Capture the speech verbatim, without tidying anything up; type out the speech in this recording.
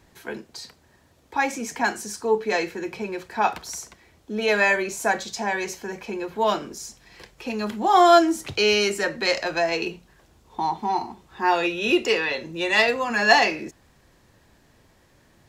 Different. Pisces, Cancer, Scorpio for the King of Cups. Leo, Aries, Sagittarius for the King of Wands. King of Wands is a bit of a, ha ha, how are you doing? You know, one of those.